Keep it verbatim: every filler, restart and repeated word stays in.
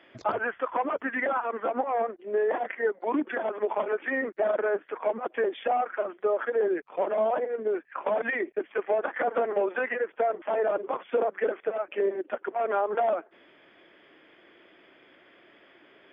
از استقامت دیگه همزمان یک گروهی از مخالفین در استقامت شرق از داخل خانه‌های خالی استفاده کردن، موضع گرفتن، فایر انباخت صورت گرفتن که تقریبا حمله